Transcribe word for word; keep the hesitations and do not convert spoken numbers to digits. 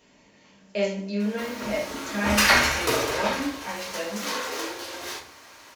And you only had time to one item